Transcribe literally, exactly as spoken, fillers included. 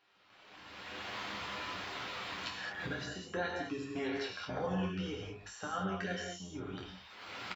Навсегда тебе, Смерчик, мой любимый, самый красивый.